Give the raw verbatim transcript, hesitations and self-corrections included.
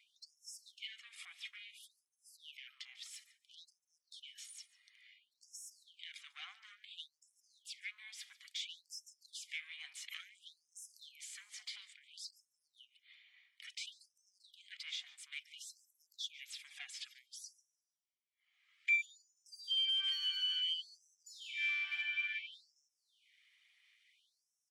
together for three octaves. Yes. You have the well-known ringers with the cheeks experience a sensitive music. The team additions make these choice for festivals.